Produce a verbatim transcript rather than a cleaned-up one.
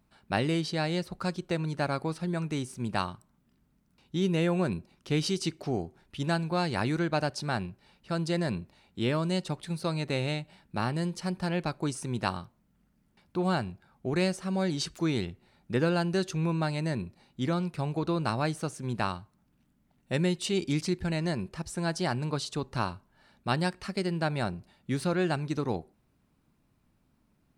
말레이시아에 속하기 때문이다라고 설명돼 있습니다. 이 내용은 개시 직후 비난과 야유를 받았지만 현재는 예언의 적중성에 대해 많은 찬탄을 받고 있습니다. 또한 올해 삼월 이십구일 네덜란드 중문망에는 이런 경고도 나와 있었습니다. 엠에이치 십칠 편에는 탑승하지 않는 것이 좋다. 만약 타게 된다면 유서를 남기도록.